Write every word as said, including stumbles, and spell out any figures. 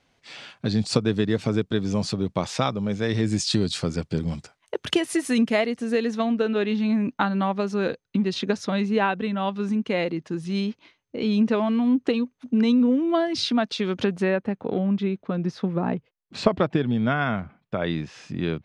A gente só deveria fazer previsão sobre o passado, mas é irresistível de fazer a pergunta. É porque esses inquéritos, eles vão dando origem a novas investigações e abrem novos inquéritos. E, e então eu não tenho nenhuma estimativa para dizer até onde e quando isso vai. Só para terminar, Thaís, e eu